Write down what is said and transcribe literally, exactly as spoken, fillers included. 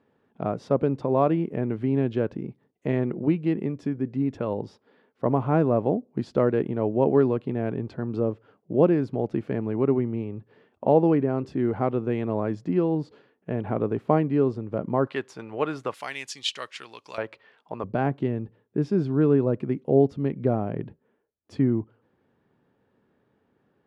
uh, Supin Talati and Veena Jetty. And we get into the details from a high level. We start at, you know, what we're looking at in terms of what is multifamily, what do we mean, all the way down to how do they analyze deals and how do they find deals and vet markets and what does the financing structure look like on the back end. This is really like the ultimate guide to